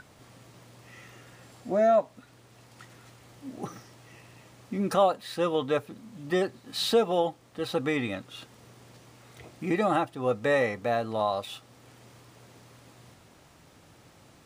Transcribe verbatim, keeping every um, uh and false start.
Well, you can call it civil, dif di civil disobedience. You don't have to obey bad laws.